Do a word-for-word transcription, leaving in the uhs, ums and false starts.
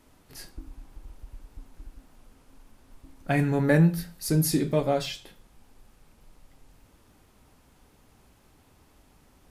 Einen Moment sind sie überrascht.